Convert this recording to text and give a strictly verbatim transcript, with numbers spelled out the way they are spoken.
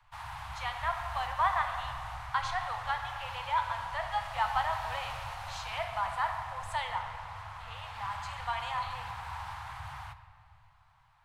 ज्यांना पर्वा नाही अशा लोकांनी केलेल्या अंतर्गत व्यापारामुळे शेअर बाजार कोसळला. हे लाजिरवाणे आहे.